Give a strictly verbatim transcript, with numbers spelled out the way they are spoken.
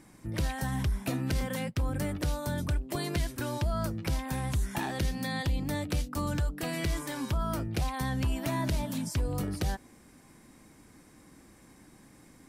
que me recorre todo el cuerpo y me provocas. Adrenalina que coloca y desenfoca, vida deliciosa.